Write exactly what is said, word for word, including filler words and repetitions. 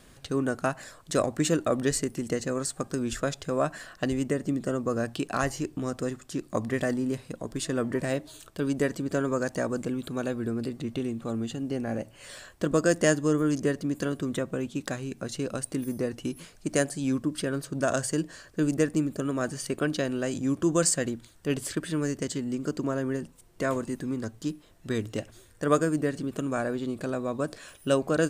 ठेवू नका. जे official updates येतील त्याच्यावरच फक्त विश्वास ठेवा. आणि विद्यार्थी मित्रांनो बघा की आज ही महत्त्वाची अपडेट आलेली आहे, ऑफिशियल अपडेट आहे. तर विद्यार्थी मित्रांनो बघा त्याबद्दल मी तुम्हाला व्हिडिओमध्ये डिटेल इन्फॉर्मेशन देणार आहे. तर बघा त्याचबरोबर विद्यार्थी मित्रांनो तुमच्यापैकी काही असे असतील विद्यार्थी की त्यांचं यूट्यूब चॅनलसुद्धा असेल. तर विद्यार्थी मित्रांनो माझं सेकंड चॅनल आहे यूट्यूबर्ससाठी, तर डिस्क्रिप्शनमध्ये त्याची लिंक तुम्हाला मिळेल, त्यावरती तुम्ही नक्की भेट द्या. तर बघा विद्यार्थी मित्रांनो बारावीच्या निकालाबाबत लवकरच